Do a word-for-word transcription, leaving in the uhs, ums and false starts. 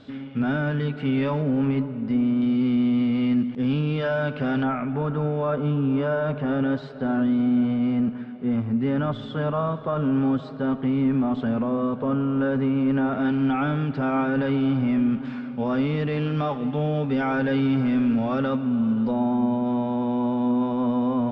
مالك يوم الدين إياك نعبد وإياك نستعين اهدنا الصراط المستقيم صراط الذين أنعمت عليهم غير المغضوب عليهم ولا الضالين